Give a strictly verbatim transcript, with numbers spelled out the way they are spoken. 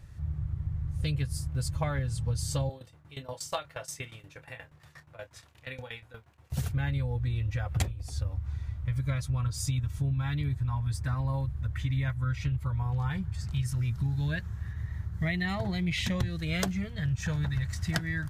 think it's this car is was sold in Osaka City in Japan. But anyway, the manual will be in Japanese, so if you guys want to see the full manual, you can always download the P D F version from online. Just easily Google it. Right now, let me show you the engine and show you the exterior